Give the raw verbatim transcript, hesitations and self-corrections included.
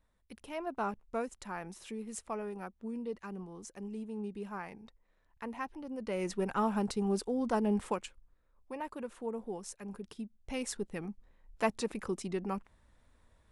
It came about both times through his following up wounded animals and leaving me behind, and happened in the days when our hunting was all done on foot. When I could afford a horse and could keep pace with him, that difficulty did not